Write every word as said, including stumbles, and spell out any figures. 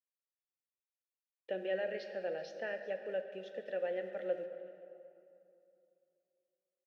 També a la resta de l'Estat hi ha col·lectius que treballen per l'educació.